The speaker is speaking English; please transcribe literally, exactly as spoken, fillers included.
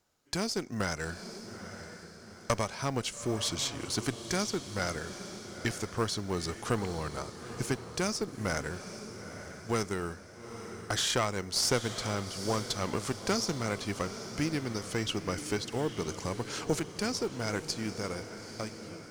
doesn't matter about how much force is used, if it doesn't matter if the person was a criminal or not, if it doesn't matter whether I shot him seven times one time, if it doesn't matter to you if I beat him in the face with my fist or a billy club, or if it doesn't matter to you that a, a